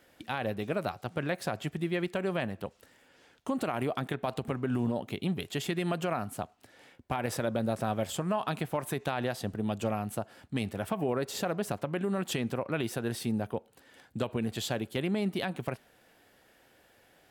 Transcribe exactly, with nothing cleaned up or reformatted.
area degradata per l'ex Agip di via Vittorio Veneto. Contrario anche il Patto per Belluno, che invece siede in maggioranza. Pare sarebbe andata verso il no anche Forza Italia, sempre in maggioranza, mentre a favore ci sarebbe stata Belluno al Centro, la lista del sindaco. Dopo i necessari chiarimenti anche fra